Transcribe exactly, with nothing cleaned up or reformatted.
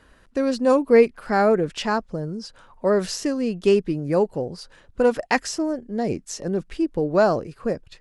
There was no great crowd of chaplains, or of silly gaping yokels, but of excellent knights and of people well equipped.